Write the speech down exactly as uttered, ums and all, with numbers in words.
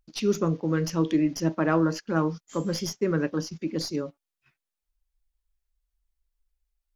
arxius van començar a utilitzar paraules claus com a sistema de classificació.